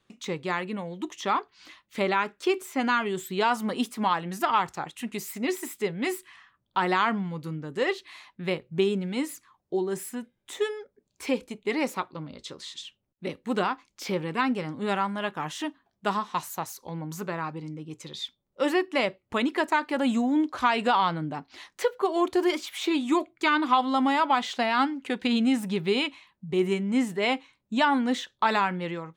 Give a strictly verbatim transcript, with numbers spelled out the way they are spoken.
gergin oldukça felaket senaryosu yazma ihtimalimiz de artar. Çünkü sinir sistemimiz alarm modundadır ve beynimiz olası tüm tehditleri hesaplamaya çalışır. Ve bu da çevreden gelen uyaranlara karşı daha hassas olmamızı beraberinde getirir. Özetle panik atak ya da yoğun kaygı anında tıpkı ortada hiçbir şey yokken havlamaya başlayan köpeğiniz gibi bedeniniz de yanlış alarm veriyor.